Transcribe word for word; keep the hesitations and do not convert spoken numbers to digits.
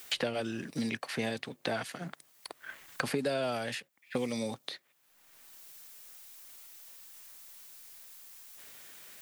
اشتغل من الكافيهات وبتاع، فالكافيه ده ش- شغل موت.